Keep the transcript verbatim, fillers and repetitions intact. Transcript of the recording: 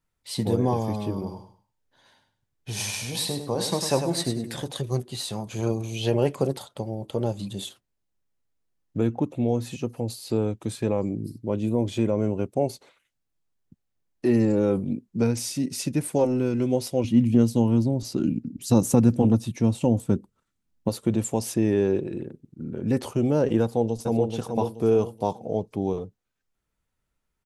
Si Ouais, effectivement. demain, je sais pas, sincèrement, c'est une très très bonne question. Je- j'aimerais connaître ton, ton avis dessus. Ben écoute, moi aussi, je pense euh, que c'est la... Moi, disons que j'ai la même réponse. Et euh, ben, si, si des fois le, le mensonge, il vient sans raison, c'est- ça, ça dépend de la situation, en fait. Parce que des fois, c'est... L'être humain, il a tendance à mentir par peur, par honte ou... euh,